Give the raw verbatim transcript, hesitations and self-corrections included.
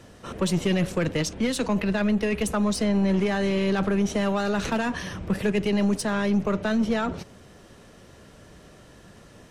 posiciones fuertes. Y eso, concretamente hoy que estamos en el Día de la Provincia de Guadalajara, pues creo que tiene mucha importancia.